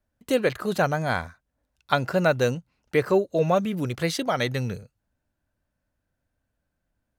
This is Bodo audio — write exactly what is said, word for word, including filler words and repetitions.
टेब्लेटखौ जानाङा। आं खोनादों बेखौ अमा बिबुनिफ्रायसो बानायदोंनो।